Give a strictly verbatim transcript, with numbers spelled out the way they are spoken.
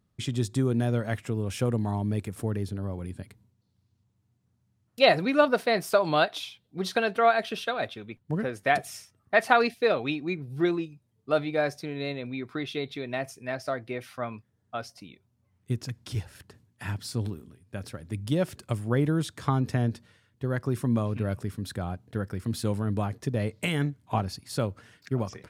we should just do another extra little show tomorrow and make it four days in a row. What do you think? Yeah, we love the fans so much. We're just gonna throw an extra show at you because that's that's how we feel. We we really love you guys tuning in, and we appreciate you, and that's and that's our gift from us to you. It's a gift, absolutely. That's right. The gift of Raiders content directly from Mo, directly from Scott, directly from Silver and Black today, and Odyssey. So you're welcome.